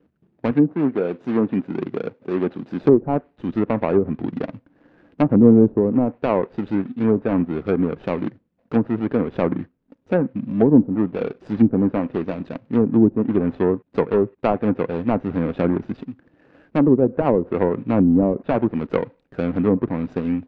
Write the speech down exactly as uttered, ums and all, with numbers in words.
完全是一个自用性质的一个的一个组织，所以它组织的方法又很不一样。那很多人会说，那道是不是因为这样子会没有效率？公司是不是更有效率？在某种程度的执行层面上可以这样讲，因为如果今天一个人说走 A， 大家跟着走 A， 那是很有效率的事情。那如果在道的时候，那你要下一步怎么走？可能很多人不同的声音，